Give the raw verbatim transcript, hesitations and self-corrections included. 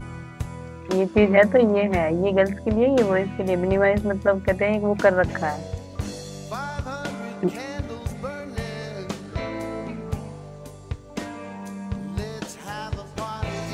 ये चीज है तो ये है, ये गर्ल्स के लिए, ये बॉयज के लिए। मिनिमाइज मतलब कहते हैं वो कर रखा है।